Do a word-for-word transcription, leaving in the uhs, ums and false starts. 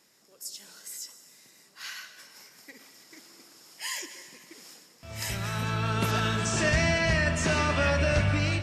What's just?